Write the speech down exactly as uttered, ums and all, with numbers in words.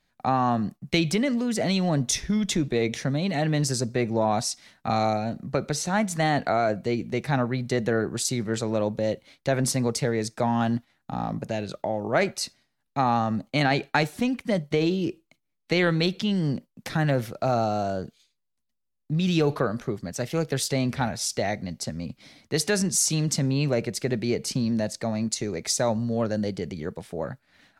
Um, they didn't lose anyone too, too big. Tremaine Edmonds is a big loss. Uh, but besides that, uh, they, they kind of redid their receivers a little bit. Devin Singletary is gone, um, but that is all right. Um, and I, I think that they, they are making kind of, uh, mediocre improvements. I feel like they're staying kind of stagnant to me. This doesn't seem to me like it's going to be a team that's going to excel more than they did the year before.